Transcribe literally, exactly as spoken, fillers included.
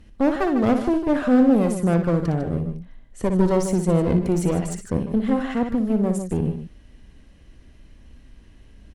"Oh, how lovely your home is, Margot, darling," said little Suzanne enthusiastically, "and how happy you must be."